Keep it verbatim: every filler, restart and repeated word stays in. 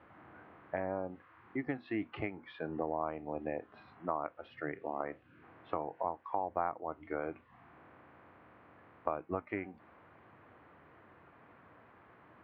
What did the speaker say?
And you can see kinks in the line when it's not a straight line. So I'll call that one good. But looking